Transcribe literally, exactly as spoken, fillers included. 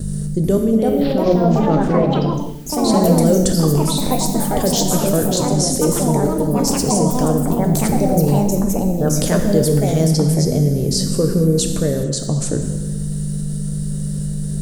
The dominant hum of God, sung in low tones, touched the hearts of these faithful witnesses of God now captive in the hands of his enemies, now captive in the hands of his enemies, for whom his prayer was offered.